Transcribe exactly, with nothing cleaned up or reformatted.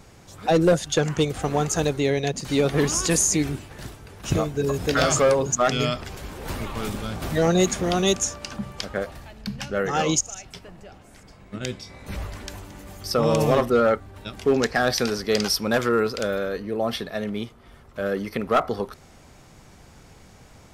I love jumping from one side of the arena to the others just to kill the, the last one. Yeah. We're on it, we're on it. Okay, there we nice. go. Right. So oh. one of the yep. cool mechanics in this game is whenever uh, you launch an enemy, uh, you can grapple hook